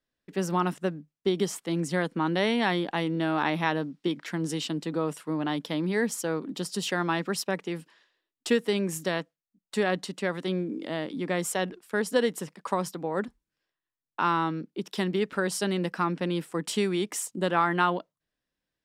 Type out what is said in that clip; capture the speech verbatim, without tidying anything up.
Because one of the biggest things here at Monday, I, I know I had a big transition to go through when I came here. So just to share my perspective, two things that to add to, to everything uh, you guys said. First, that it's across the board. Um, it can be a person in the company for two weeks that are now